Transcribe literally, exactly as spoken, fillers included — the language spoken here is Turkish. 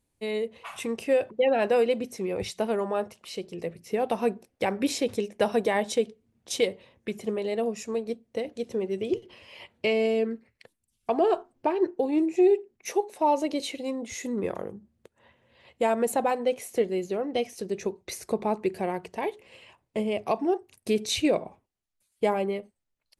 E, çünkü genelde öyle bitmiyor. İş daha romantik bir şekilde bitiyor. Daha yani bir şekilde daha gerçekçi bitirmeleri hoşuma gitti. Gitmedi değil. E, ama ben oyuncuyu çok fazla geçirdiğini düşünmüyorum. Yani mesela ben Dexter'da izliyorum. Dexter de çok psikopat bir karakter. E, ama geçiyor. Yani.